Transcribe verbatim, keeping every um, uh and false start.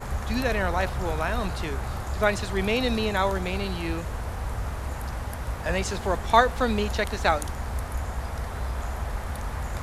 do that in our life, we'll allow him to. He says, remain in me and I will remain in you. And then he says, for apart from me, check this out.